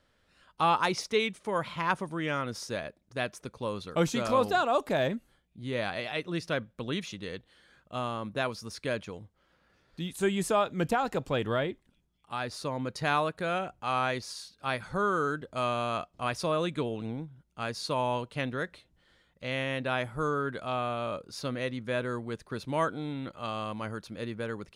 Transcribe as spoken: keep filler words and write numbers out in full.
Uh, I stayed for half of Rihanna's set. That's the closer. Oh, she so, closed out? Okay. Yeah, I, at least I believe she did. Um, that was the schedule. Do you, so you saw Metallica played, right? I saw Metallica. I, I heard, uh, I saw Ellie Goulding. I saw Kendrick. And I heard uh, some Eddie Vedder with Chris Martin. Um, I heard some Eddie Vedder with